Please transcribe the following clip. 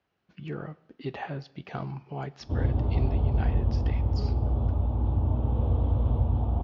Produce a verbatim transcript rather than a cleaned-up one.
of Europe, it has become widespread in the United States.